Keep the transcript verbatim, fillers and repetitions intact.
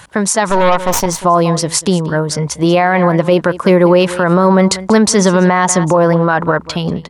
From several orifices, volumes of steam rose into the air, and when the vapor cleared away for a moment, glimpses of a mass of boiling mud were obtained.